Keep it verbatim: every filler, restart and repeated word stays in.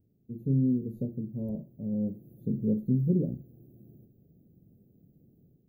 Continue with the second part of Simply Austin's video.